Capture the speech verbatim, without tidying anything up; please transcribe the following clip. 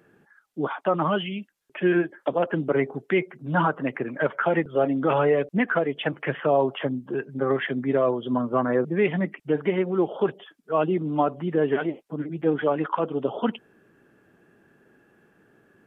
وحتی نهاجی تو اباتن بریکوپیک نهات نکرن افکار زانینگاه نه کاری چند کسا و چند روشن بیرا و زمان زانه دوی هنک دزگه ولو خورد عالی مادی ده جالی اکونومی ده و جالی قادر ده خورد